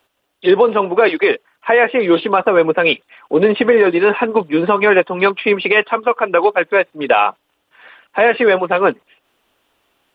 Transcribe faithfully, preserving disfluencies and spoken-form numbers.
일본 정부가 육 일 하야시 요시마사 외무상이 오는 십 일 열리는 한국 윤석열 대통령 취임식에 참석한다고 발표했습니다. 하야시 외무상은